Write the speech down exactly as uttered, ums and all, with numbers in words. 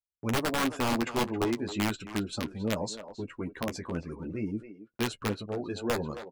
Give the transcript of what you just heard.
Whenever one thing which we believe is used to prove something else, which we consequently believe, this principle is relevant.